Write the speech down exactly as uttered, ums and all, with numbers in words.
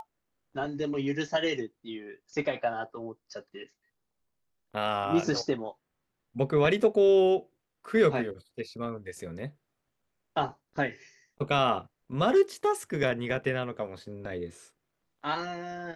何でも許されるっていう世界かなと思っちゃってです。あミスしても。僕割とこうくよくよしてしまうんですよね。はい、あ、はい。とかマルチタスクが苦手なのかもしれないです。あ